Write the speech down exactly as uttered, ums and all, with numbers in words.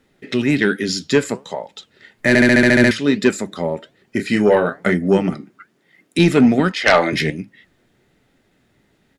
leader is difficult, and especially difficult if you are a woman. Even more challenging